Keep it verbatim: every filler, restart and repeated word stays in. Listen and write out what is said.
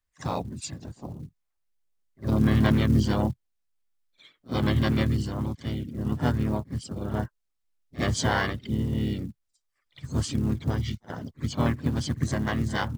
calmo, de certa forma. Pelo menos na minha visão, pelo menos na minha visão, não tem, eu nunca vi uma pessoa nessa área que, que fosse muito agitada. Principalmente porque você precisa analisar